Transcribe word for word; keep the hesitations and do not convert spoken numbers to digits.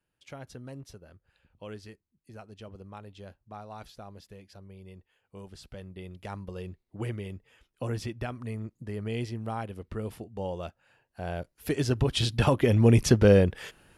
try to mentor them, or is it is that the job of the manager? By lifestyle mistakes, I'm meaning overspending, gambling, women, or is it dampening the amazing ride of a pro footballer, uh, fit as a butcher's dog and money to burn?